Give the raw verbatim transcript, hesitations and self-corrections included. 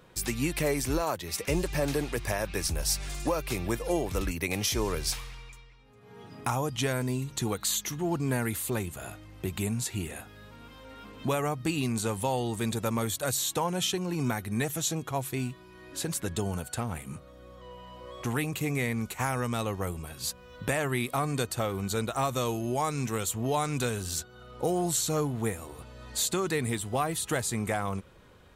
It's the U K's largest independent repair business, working with all the leading insurers. Our journey to extraordinary flavour begins here, where our beans evolve into the most astonishingly magnificent coffee since the dawn of time. Drinking in caramel aromas, berry undertones and other wondrous wonders. Also Will, stood in his wife's dressing gown